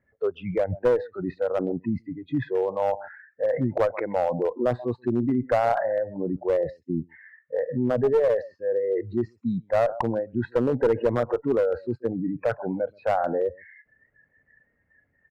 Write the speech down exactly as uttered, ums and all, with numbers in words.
gigantesco di serramentisti che ci sono, eh, in qualche modo la sostenibilità è uno di questi, eh, ma deve essere gestita, come giustamente l'hai chiamata tu, la sostenibilità commerciale,